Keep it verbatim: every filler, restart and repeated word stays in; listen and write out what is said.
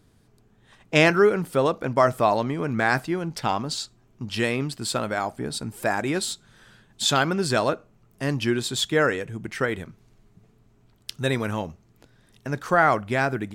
Andrew and Philip and Bartholomew and Matthew and Thomas, and James the son of Alphaeus and Thaddeus, Simon the Zealot, and Judas Iscariot, who betrayed him. Then he went home, and the crowd gathered again